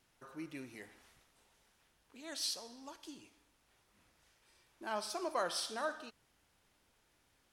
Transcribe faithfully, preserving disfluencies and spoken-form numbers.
work we do here. We are so lucky. Now, some of our snarky